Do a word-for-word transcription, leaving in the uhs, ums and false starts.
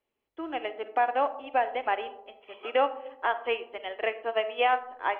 túneles del Pardo y Valdemarín en sentido A seis. En el resto de vías hay